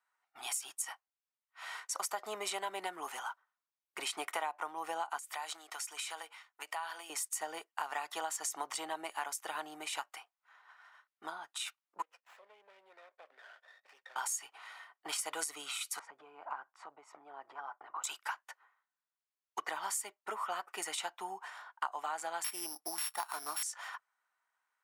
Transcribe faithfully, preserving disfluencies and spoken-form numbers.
Měsíce. S ostatními ženami nemluvila. Když některá promluvila a strážní to slyšeli, vytáhli ji z cely a vrátila se s modřinami a roztrhanými šaty. Mlč, buď co nejméně nápadná, říkala si, než se dozvíš, co se děje a co bys měla dělat nebo říkat. Utrhla si pruh látky ze šatů a ovázala si jim ústa a nos